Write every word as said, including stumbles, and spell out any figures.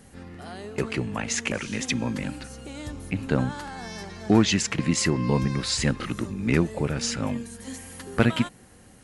É o que eu mais quero neste momento. Então, hoje escrevi seu nome no centro do meu coração, para que